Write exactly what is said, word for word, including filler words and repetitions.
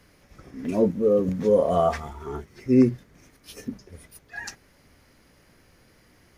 No, but, but uh, he